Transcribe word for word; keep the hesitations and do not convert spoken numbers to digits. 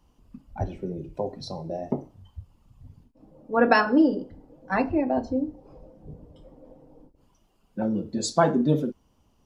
I just really need to focus on that. What about me? I care about you. Now look, despite the different